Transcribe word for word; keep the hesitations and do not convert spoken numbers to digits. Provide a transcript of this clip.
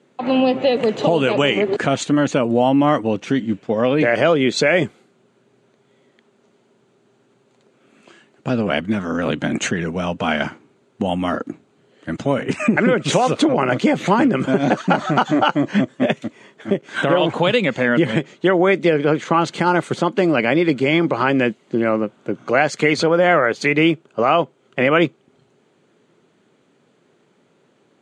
Problem with it. We're told Hold it, wait. We Customers at Walmart will treat you poorly? The hell you say? By the way, I've never really been treated well by a Walmart employee. I've never talked so. to one. I can't find them. They're all quitting, apparently. You're waiting at the electronics counter for something? Like, I need a game behind the, you know, the, the glass case over there, or a C D. Hello? Anybody?